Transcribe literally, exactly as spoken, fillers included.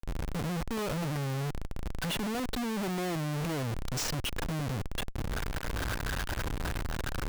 I should like to know the man again in such conduct.